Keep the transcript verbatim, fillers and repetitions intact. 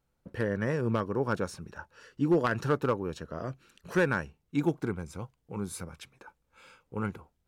밴의 음악으로 가져왔습니다. 이 곡 안 틀었더라고요, 제가. 쿨앤아이 이 곡 들으면서 오늘 주사 마칩니다. 오늘도